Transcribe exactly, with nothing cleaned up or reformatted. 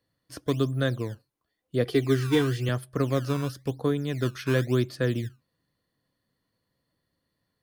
Nic podobnego. Jakiegoś więźnia wprowadzono spokojnie do przyległej celi.